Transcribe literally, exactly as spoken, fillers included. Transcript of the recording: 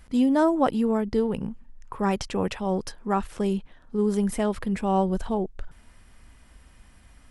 "Do you know what you are doing?" cried George Holt roughly, losing self-control with hope.